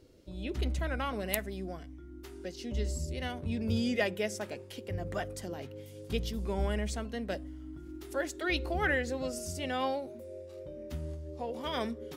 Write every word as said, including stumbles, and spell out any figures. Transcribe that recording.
you can turn it on whenever you want. But you just, you know, you need, I guess, like a kick in the butt to, like, get you going or something. But first three quarters, it was, you know, ho-hum.